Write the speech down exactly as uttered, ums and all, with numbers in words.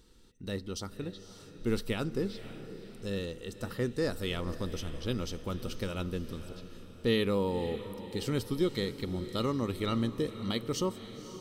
dais Los Ángeles, pero es que antes eh, esta gente, hace ya unos cuantos años, eh, no sé cuántos quedarán de entonces, pero que es un estudio que, que montaron originalmente Microsoft